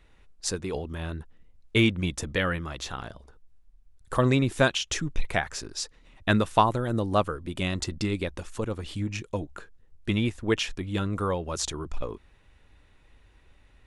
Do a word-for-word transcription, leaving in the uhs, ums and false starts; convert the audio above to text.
said the old man. "Aid me to bury my child." Carlini fetched two pickaxes, and the father and the lover began to dig at the foot of a huge oak, beneath which the young girl was to repose.